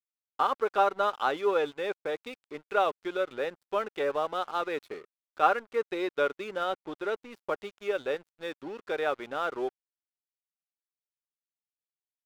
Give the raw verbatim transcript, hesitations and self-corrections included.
આ પ્રકારના આઈઓએલને phakic intraocular lens પણ કહેવામાં આવે છે કારણ કે તે દર્દીના કુદરતી સ્ફટિકીય લેન્સને દૂર કર્યા વિના રોકે છે.